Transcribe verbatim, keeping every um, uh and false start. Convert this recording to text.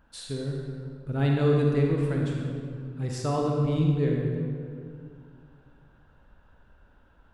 Sir, but I know that they were Frenchmen. I saw them being buried.